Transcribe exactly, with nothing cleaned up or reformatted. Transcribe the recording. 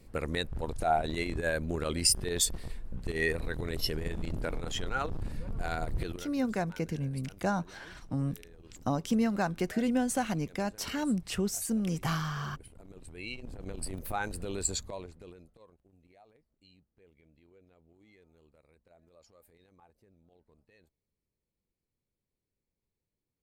permet portar a Lleida muralistes de reconeixement internacional. 김희영과 함께 들으니까 음, 어, 김희영과 함께 들으면서 하니까 참 좋습니다. Amb els veïns, amb els infants de les escoles de l'entorn, un diàleg, i pel que em diuen avui en el darrer tram de la seva feina marxen molt contents.